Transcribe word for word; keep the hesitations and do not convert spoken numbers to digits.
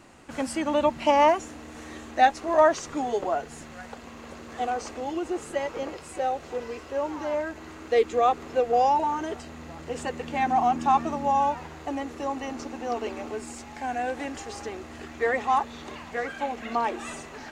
You can see the little path. That's where our school was. And our school was a set in itself. When we filmed there, they dropped the wall on it. They set the camera on top of the wall and then filmed into the building. It was kind of interesting. Very hot, very full of mice.